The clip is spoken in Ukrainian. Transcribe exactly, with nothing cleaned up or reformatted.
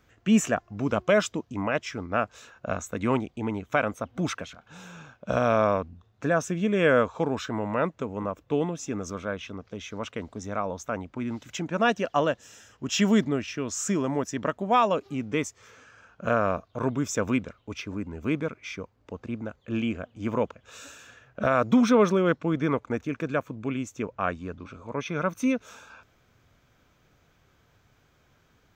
після Будапешту і матчу на стадіоні імені Ференца Пушкаша. Для Севілі хороший момент, вона в тонусі, незважаючи на те, що важкенько зіграла останні поєдинки в чемпіонаті, але очевидно, що сил емоцій бракувало і десь е, робився вибір, очевидний вибір, що потрібна Ліга Європи. Е, дуже важливий поєдинок не тільки для футболістів, а є дуже хороші гравці.